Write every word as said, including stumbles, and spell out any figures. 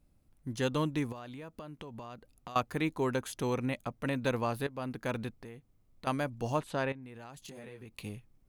ਜਦੋਂ ਦੀਵਾਲੀਆਪਨ ਤੋਂ ਬਾਅਦ ਆਖ਼ਰੀ ਕੋਡਕ ਸਟੋਰ ਨੇ ਆਪਣੇ ਦਰਵਾਜ਼ੇ ਬੰਦ ਕਰ ਦਿੱਤੇ ਤਾਂ ਮੈਂ ਬਹੁਤ ਸਾਰੇ ਨਿਰਾਸ਼ ਚਿਹਰੇ ਵੇਖੇ।